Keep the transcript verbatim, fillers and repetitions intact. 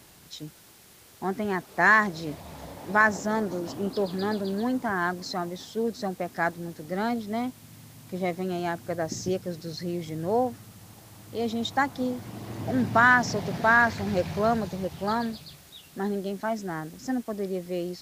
Ontem à tarde, vazando, entornando muita água. Isso é um absurdo, isso é um pecado muito grande, né? Que já vem aí a época das secas dos rios de novo. E a gente está aqui. Um passa, outro passa, um reclama, outro reclama, mas ninguém faz nada. Você não poderia ver isso